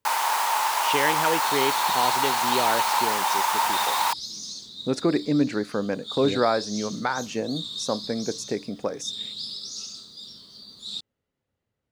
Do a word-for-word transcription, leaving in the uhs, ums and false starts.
sharing how he creates positive V R experiences for people. Let's go to imagery for a minute. Close yeah. your eyes and you imagine something that's taking place.